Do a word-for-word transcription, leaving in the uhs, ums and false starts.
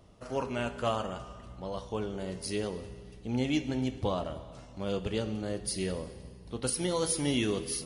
Творная кара, малохольное дело, и мне видно не пара, мое бренное тело. Кто-то смело смеется,